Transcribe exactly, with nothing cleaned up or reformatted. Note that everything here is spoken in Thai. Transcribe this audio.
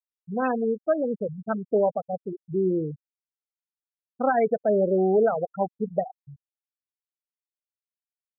หน้านี้ก็ยังเห็นทำตัวปกติดีใครจะไปรู้ล่ะว่าเขาคิดแบบ